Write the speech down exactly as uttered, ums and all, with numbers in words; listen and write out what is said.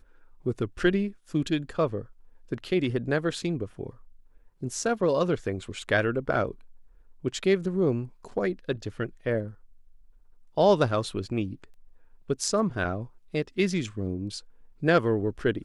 with a pretty fluted cover that Katy had never seen before, and several other things were scattered about, which gave the room quite a different air. All the house was neat, but somehow Aunt Izzie's rooms never were pretty.